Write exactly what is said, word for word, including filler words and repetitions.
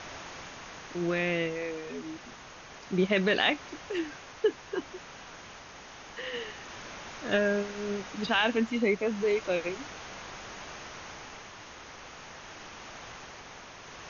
وبيحب الأكل. آه، مش عارفة انتي شايفاه ازاي طيب.